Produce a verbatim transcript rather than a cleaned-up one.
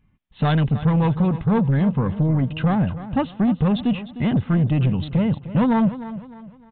Sign up with promo code PROGRAM for a four-week trial, plus free postage and a free digital scale. No longer.